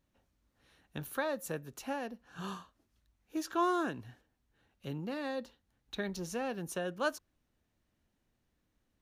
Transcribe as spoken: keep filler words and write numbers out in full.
And Fred said to Ted, "Oh, he's gone." And Ned turned to Zed and said, "Let's